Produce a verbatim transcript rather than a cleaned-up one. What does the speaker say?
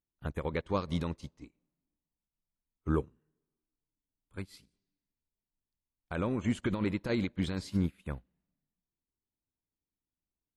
Interrogatoire d'identité. Long. Précis. Allant jusque dans les détails les plus insignifiants.